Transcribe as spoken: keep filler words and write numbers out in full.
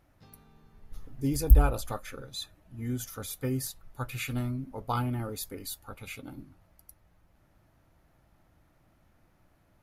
These are data structures used for space partitioning or binary space partitioning.